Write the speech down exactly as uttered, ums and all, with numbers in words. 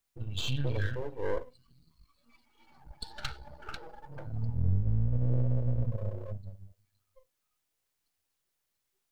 She there.